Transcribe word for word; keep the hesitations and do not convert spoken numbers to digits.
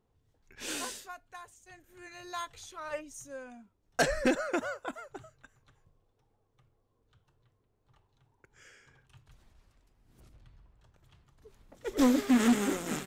Was war das denn für eine Lackscheiße?